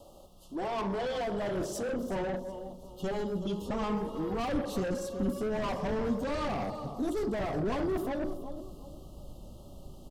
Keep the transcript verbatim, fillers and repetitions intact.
Now man that is sinful can become righteous before a holy God. Isn't that wonderful?